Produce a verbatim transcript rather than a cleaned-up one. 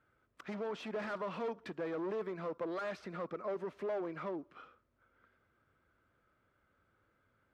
He wants you to have a hope today, a living hope, a lasting hope, an overflowing hope.